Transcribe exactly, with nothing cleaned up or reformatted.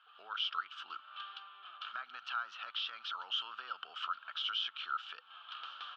or straight flute. Magnetized hex shanks are also available for an extra secure fit.